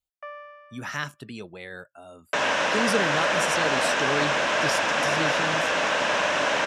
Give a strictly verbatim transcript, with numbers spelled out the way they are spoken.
you have to be aware of things that are not necessarily story decisions,